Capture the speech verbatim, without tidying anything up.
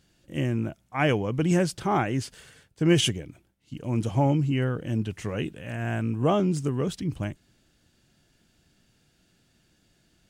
in Iowa, but he has ties to Michigan. He owns a home here in Detroit and runs the roasting plant.